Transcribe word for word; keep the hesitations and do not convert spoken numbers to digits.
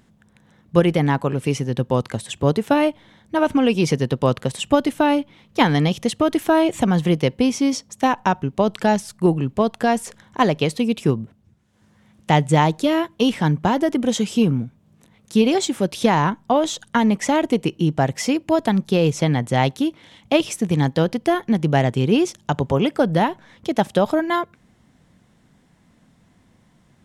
Μπορείτε να ακολουθήσετε το podcast στο Spotify, να βαθμολογήσετε το podcast στο Spotify και αν δεν έχετε Spotify θα μας βρείτε επίσης στα Apple Podcasts, Google Podcasts αλλά και στο YouTube. Τα τζάκια είχαν πάντα την προσοχή μου. Κυρίως η φωτιά ως ανεξάρτητη ύπαρξη που όταν καίει σε ένα τζάκι έχεις τη δυνατότητα να την παρατηρείς από πολύ κοντά και ταυτόχρονα